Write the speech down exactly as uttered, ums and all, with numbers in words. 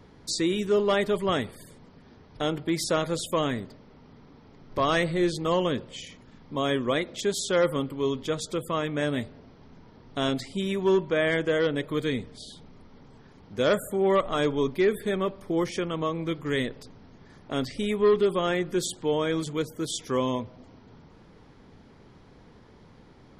see the light of life, and be satisfied. By his knowledge, my righteous servant will justify many, and he will bear their iniquities. Therefore I will give him a portion among the great, and he will divide the spoils with the strong.